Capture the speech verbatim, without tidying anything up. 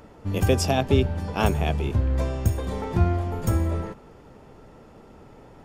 If it's happy, I'm happy.